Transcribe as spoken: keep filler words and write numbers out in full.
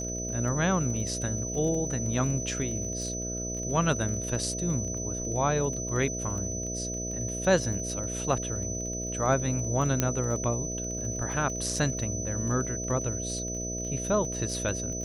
and around me stand old and young trees, one of them festooned with wild grapevines, and pheasants are fluttering, driving one another about, and perhaps scenting their murdered brothers. He felt his pheasant,